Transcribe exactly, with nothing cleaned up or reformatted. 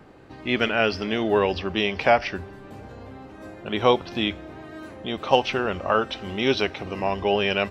even as the new worlds were being captured. And he hoped the new culture and art and music of the Mongolian Empire